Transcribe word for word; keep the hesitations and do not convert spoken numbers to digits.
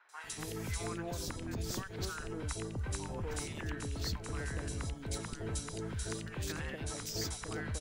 If you want to just work for a whole year somewhere, we're just gonna head somewhere.